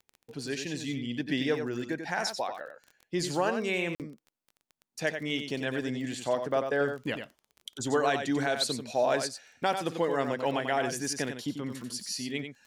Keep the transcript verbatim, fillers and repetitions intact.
position is you need to be a really good pass blocker. His run game technique and everything you just talked about there yeah. is where I do have some pause. Not to the point where I'm like, oh my God, is this going to keep him from succeeding?